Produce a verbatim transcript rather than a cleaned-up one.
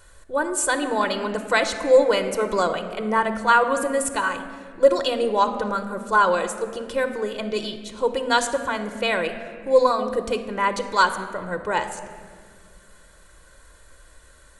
One sunny morning when the fresh, cool winds were blowing and not a cloud was in the sky, little Annie walked among her flowers, looking carefully into each, hoping thus to find the fairy, who alone could take the magic blossom from her breast.